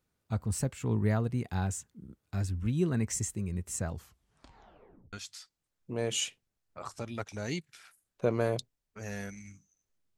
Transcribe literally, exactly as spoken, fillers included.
a conceptual reality as as real and existing in itself. قشط. ماشي. اختار لك لعيب. تمام. أم...